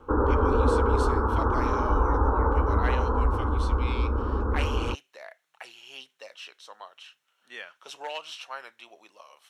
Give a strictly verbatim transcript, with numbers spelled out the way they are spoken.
people used to be saying fuck I O, or, or people at I O going fuck U C B. I hate that. I hate that shit so much. Yeah. Because we're all just trying to do what we love.